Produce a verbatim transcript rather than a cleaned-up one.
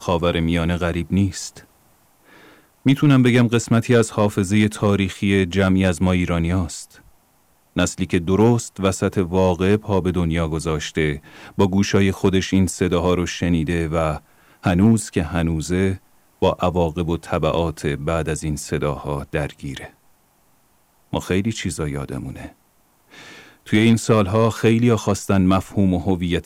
خاورمیانه غریب نیست. میتونم بگم قسمتی از حافظه تاریخی جمعی از ما ایرانی هاست. نسلی که درست وسط واقع پا به دنیا گذاشته، با گوشای خودش این صداها رو شنیده و هنوز که هنوزه با عواقب و تبعات بعد از این صداها درگیره. ما خیلی چیزا یادمونه. توی این سالها خیلی ها خواستن مفهوم و هویت